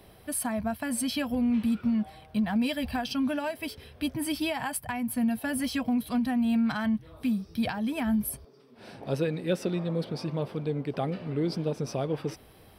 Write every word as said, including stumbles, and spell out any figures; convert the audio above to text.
Cyberversicherungen bieten. In Amerika schon geläufig, bieten sie hier erst einzelne Versicherungsunternehmen an, wie die Allianz. Also in erster Linie muss man sich mal von dem Gedanken lösen, dass eine Cyberversicherung